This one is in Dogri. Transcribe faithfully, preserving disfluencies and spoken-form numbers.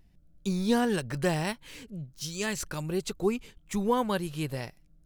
इ'यां लगदा ऐ जि'यां इस कमरे च कोई चूहा मरी गेदा ऐ।